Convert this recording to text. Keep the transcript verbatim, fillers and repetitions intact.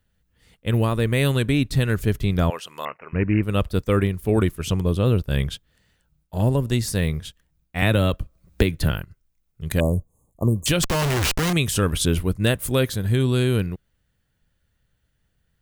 And while they may only be ten dollars or fifteen dollars a month, or maybe even up to thirty dollars and forty dollars for some of those other things, all of these things add up big time, okay? I mean, just on your streaming services with Netflix and Hulu and